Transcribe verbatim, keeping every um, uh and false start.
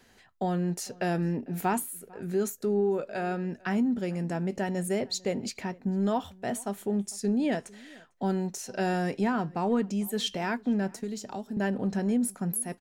Und ähm, was wirst du ähm, einbringen, damit deine Selbstständigkeit noch besser funktioniert? Und äh, ja, baue diese Stärken natürlich auch in dein Unternehmenskonzept